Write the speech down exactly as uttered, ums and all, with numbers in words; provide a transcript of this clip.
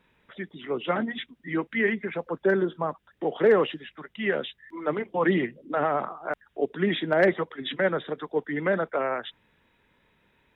αυτή της Λοζάνης, η οποία είχε ως αποτέλεσμα υποχρέωση της Τουρκίας να μην μπορεί να οπλίσει, να έχει οπλισμένα, στρατιωτικοποιημένα τα